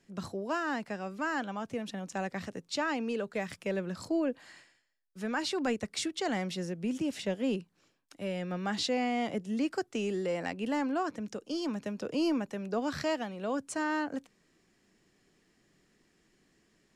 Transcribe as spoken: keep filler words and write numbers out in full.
בחורה, קרוון, אמרתי להם שאני רוצה לקחת את שי, מי לוקח כלב לחול, ומשהו בהתעקשות שלהם, שזה בלתי אפשרי, ממש הדליק אותי להגיד להם, לא, אתם טועים, אתם טועים, אתם דור אחר, אני לא רוצה...